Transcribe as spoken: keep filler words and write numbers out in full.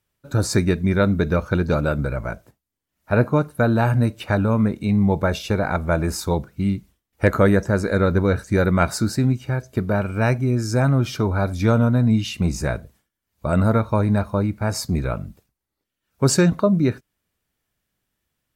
تا سید میران به داخل دالان برود. حرکات و لحن کلام این مبشر اول صبحی حکایت از اراده و اختیار مخصوصی میکرد که بر رگ زن و شوهر جانانه نیش میزد و آنها را خواهی نخواهی پس میراند. حسین خان بی